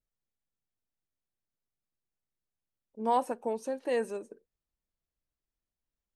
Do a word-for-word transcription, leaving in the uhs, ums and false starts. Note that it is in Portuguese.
Nossa, com certeza.